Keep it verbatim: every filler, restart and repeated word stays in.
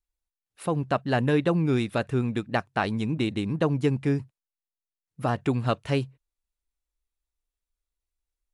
Phòng tập là nơi đông người và thường được đặt tại những địa điểm đông dân cư. Và trùng hợp thay,